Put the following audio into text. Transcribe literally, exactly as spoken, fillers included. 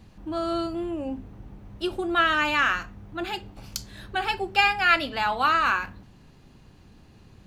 มึงอีคุณมายอ่ะมันให้มันให้กูแก้งานอีกแล้วว่า